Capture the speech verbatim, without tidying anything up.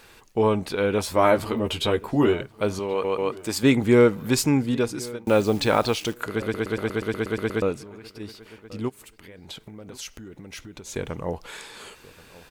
Und äh, das war einfach immer total cool. Also deswegen, wir wissen, wie das ist, wenn da so ein Theaterstück richtig, richtig, richtig, richtig, richtig, richtig die Luft brennt und man das spürt. Man spürt das ja dann auch.